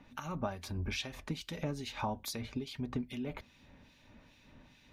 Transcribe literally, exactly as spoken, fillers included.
Arbeiten beschäftigte er sich hauptsächlich mit dem Elektro-